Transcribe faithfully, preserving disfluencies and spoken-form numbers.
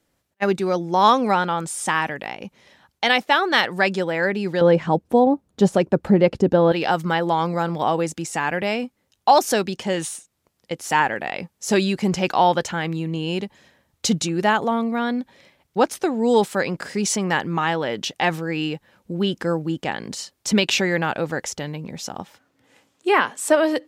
I would do a long run on Saturday. And I found that regularity really helpful, just like the predictability of my long run will always be Saturday. Also because it's Saturday, so you can take all the time you need to do that long run. What's the rule for increasing that mileage every week or weekend to make sure you're not overextending yourself? Yeah, so